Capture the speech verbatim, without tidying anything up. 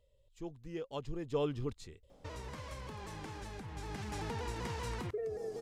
চোখ দিয়ে অঝোরে জল ঝরছে।